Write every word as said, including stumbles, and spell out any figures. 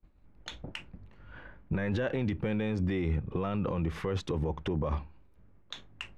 Niger Independence Day land on the first of October.